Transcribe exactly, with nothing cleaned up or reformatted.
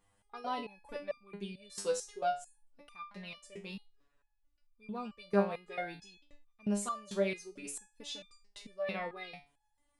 Our lighting equipment would be useless to us, the captain answered me. We won't be going very deep, and the sun's rays will be sufficient to light our way.